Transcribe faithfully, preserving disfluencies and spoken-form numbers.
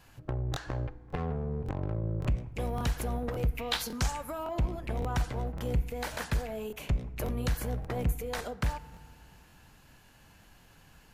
No, I don't wait for tomorrow. No, I won't give it a break. Don't need to beg, steal, or borrow.